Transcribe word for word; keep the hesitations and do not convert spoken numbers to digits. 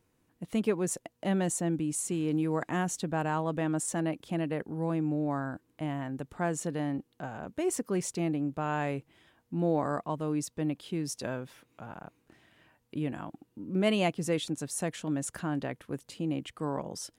I think it was M S N B C, and you were asked about Alabama Senate candidate Roy Moore and the president uh, basically standing by Moore, although he's been accused of, uh, you know, many accusations of sexual misconduct with teenage girls.